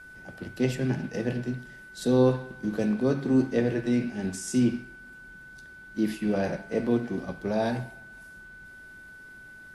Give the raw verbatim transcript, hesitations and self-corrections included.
application and everything. So you can go through everything and see if you are able to apply